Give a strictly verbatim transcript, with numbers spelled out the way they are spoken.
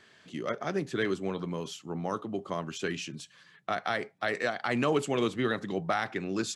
Thank you. I, I think today was one of the most remarkable conversations. I, I, I, I know it's one of those people are going to have to go back and listen